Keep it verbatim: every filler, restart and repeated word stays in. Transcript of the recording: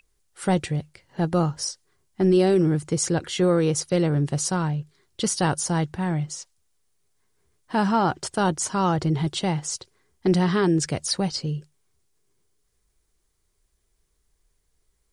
Frederick, her boss, and the owner of this luxurious villa in Versailles, just outside Paris. Her heart thuds hard in her chest, and her hands get sweaty.